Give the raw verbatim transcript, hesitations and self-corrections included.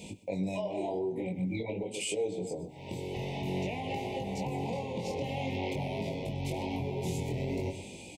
And then oh. now we're going to be doing a bunch of shows with them. Down at the taco stand.